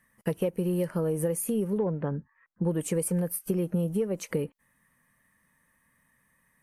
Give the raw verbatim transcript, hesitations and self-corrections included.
как я переехала из России в Лондон, будучи восемнадцатилетней девочкой,